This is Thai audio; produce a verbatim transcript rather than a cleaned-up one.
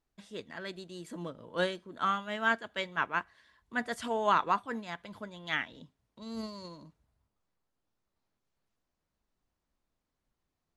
เห็นอะไรดีๆเสมอเว้ยคุณอ้อมไม่ว่าจะเป็นแบบว่ามันจะโชว์อะว่าคนเนี้ยเป็นคนยังไงอืม